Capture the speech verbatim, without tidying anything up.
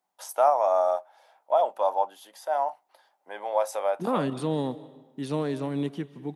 Star, euh, ouais, on peut avoir du succès, hein. Mais bon, ouais, ça va être. Non, ils ont, ils ont, ils ont une équipe beaucoup